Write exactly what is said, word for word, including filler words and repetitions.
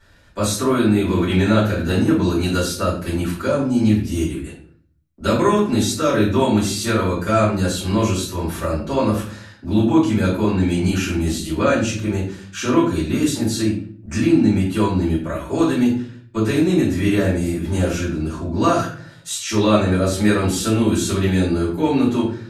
построенные во времена, когда не было недостатка ни в камне, ни в дереве. Добротный старый дом из серого камня с множеством фронтонов, глубокими оконными нишами с диванчиками, широкой лестницей, длинными темными проходами, потайными дверями в неожиданных углах, с чуланами размером с иную современную комнату,